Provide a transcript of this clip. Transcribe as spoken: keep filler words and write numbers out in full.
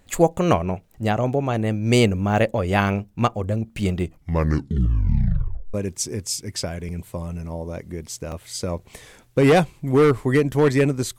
Chuok nono, nyarombo mane min mare oyang ma odang piende mane. But it's it's exciting and fun and all that good stuff. So, but yeah, we're we're getting towards the end of the school